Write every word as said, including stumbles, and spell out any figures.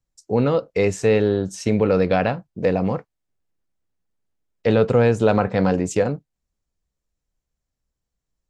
Uno es el símbolo de Gara, del amor. El otro es la marca de maldición.